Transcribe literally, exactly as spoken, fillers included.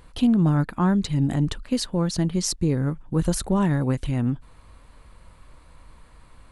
King Mark armed him and took his horse and his spear, with a squire with him.